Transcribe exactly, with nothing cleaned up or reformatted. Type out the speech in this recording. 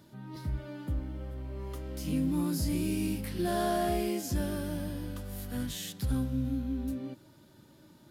Die Musik leise verstummt.